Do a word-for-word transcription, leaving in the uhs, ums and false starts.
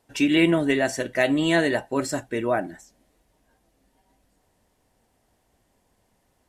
chilenos de la cercanía de las fuerzas peruanas.